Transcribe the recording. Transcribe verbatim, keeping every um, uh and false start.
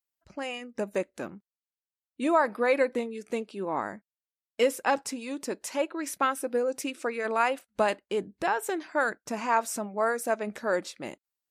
playing the victim. You are greater than you think you are. It's up to you to take responsibility for your life, but it doesn't hurt to have some words of encouragement.